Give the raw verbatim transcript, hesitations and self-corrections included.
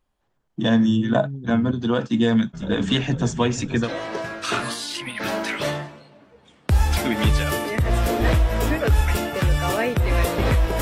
يعني لا، بنعمله دلوقتي جامد في حته سبايسي كده. 楽しみに待ってろ。海じゃん。